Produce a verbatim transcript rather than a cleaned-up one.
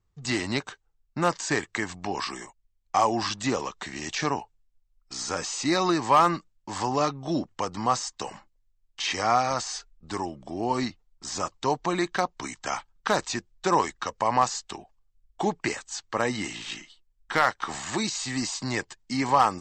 денег на церковь Божию. А уж дело к вечеру. Засел Иван в лагу под мостом. Час, другой, затопали копыта. Катит тройка по мосту. Купец проезжий. Как высвистнет Иван